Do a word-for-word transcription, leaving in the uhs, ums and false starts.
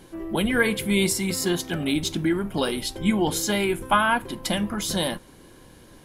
When your H V A C system needs to be replaced, you will save five to ten percent.